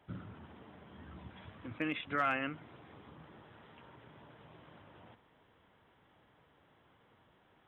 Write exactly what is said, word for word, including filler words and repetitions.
and finish drying.